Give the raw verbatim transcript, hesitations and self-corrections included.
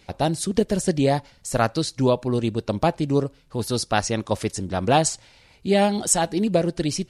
sudah tersedia seratus dua puluh ribu tempat tidur khusus pasien covid sembilan belas yang saat ini baru terisi